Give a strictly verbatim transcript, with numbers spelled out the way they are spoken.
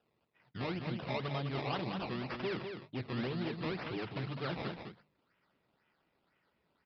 Or you can call them on your audience page too. You can name your voice here from Progressive.